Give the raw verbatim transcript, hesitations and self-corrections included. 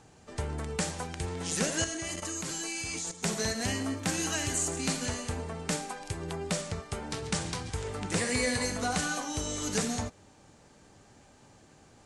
Je devenais tout gris, je pouvais même plus respirer. Derrière les barreaux de mon